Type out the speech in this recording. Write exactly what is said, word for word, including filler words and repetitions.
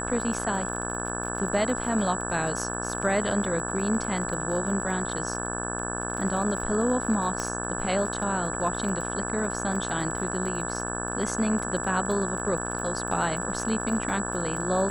pretty sight. The bed of hemlock boughs spread under a green tent of woven branches, and on the pillow of moss the pale child watching the flicker of sunshine through the leaves, listening to the babble of a brook close by, or sleeping tranquilly, lulled